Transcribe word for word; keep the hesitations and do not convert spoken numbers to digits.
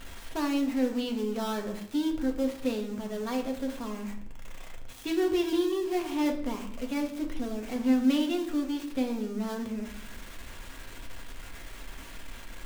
plying her weaving yarn of see-purple stain by the light of the fire. She will be leaning her head back against the pillar, and her maidens will be standing round her.